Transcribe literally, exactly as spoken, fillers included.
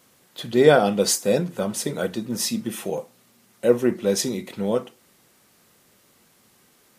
Today I understand something I didn't see before. Every blessing ignored